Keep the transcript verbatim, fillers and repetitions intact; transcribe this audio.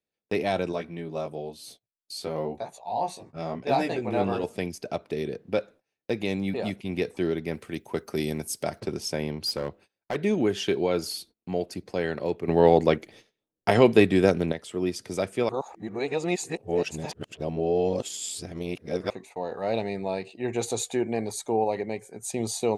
they added like new levels. So that's awesome. Um, and I they've been whenever... doing little things to update it. But again, you, yeah. you can get through it again pretty quickly and it's back to the same. So I do wish it was multiplayer and open world. Like, I hope they do that in the next release because I feel like perfect for it, right? I mean, like you're just a student in the school. Like it makes it seems so